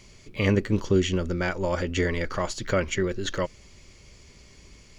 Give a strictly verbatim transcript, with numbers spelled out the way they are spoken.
and the conclusion of the Matt Lawhead journey across the country with his girl.